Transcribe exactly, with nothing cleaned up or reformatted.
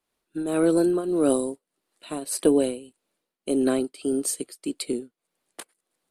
Marilyn Monroe passed away in nineteen sixty-two.